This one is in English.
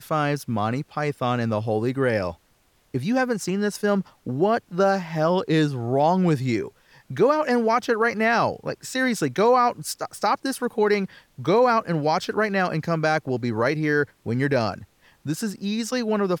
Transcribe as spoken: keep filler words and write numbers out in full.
five's Monty Python and the Holy Grail. If you haven't seen this film, what the hell is wrong with you? Go out and watch it right now. Like, seriously, go out, st- stop this recording, go out and watch it right now and come back. We'll be right here when you're done. This is easily one of the